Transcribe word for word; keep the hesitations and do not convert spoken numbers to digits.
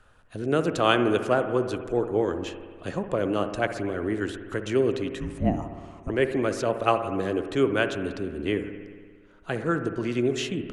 At another time in the flat woods of Port Orange, I hope I am not taxing my reader's credulity too far, or making myself out a man of too imaginative an ear. I heard the bleating of sheep,